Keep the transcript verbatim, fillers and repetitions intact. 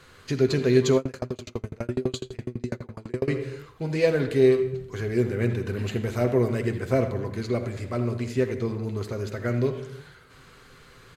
ciento ochenta y ocho van dejando sus comentarios en un día como el de hoy, un día en el que, pues evidentemente, tenemos que empezar por donde hay que empezar, por lo que es la principal noticia que todo el mundo está destacando.